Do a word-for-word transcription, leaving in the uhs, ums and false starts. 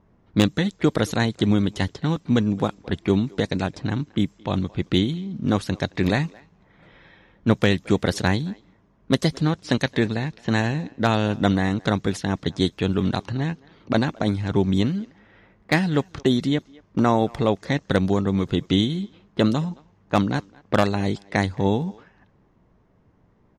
មានពេលជួបប្រស្រ័យជាមួយម្ចាស់ឆ្នោតមិនវគ្គប្រជុំពាក់កណ្ដាលឆ្នាំពីរពាន់ยี่สิบสองនៅសង្កាត់រឿងឡាកនៅពេលជួបប្រស្រ័យម្ចាស់ឆ្នោតសង្កាត់រឿងឡាកស្នើដល់តំណាងក្រុមប្រឹក្សាប្រជាជនលំដាប់ថ្នាក់បណ្ដាបញ្ហារួមមានការលុបផ្ទៃរាបនៅផ្លូវខេត្តchínยี่สิบสองចំណុះកំណត់ប្រឡាយកាយហូ